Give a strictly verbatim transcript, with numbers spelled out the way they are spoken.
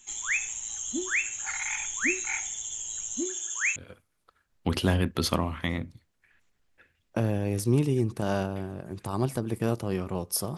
واتلغت بصراحة يعني. آه يا زميلي، انت انت عملت قبل كده طيارات صح؟